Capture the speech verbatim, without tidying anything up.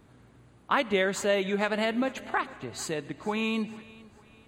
I dare say you haven't had much practice, said the Queen.